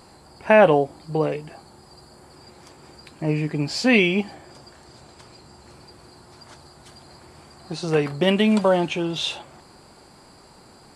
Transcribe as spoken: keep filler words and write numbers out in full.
paddle blade. As you can see, this is a Bending Branches